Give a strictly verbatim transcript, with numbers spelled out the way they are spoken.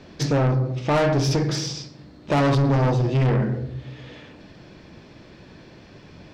The five to six thousand dollars a year.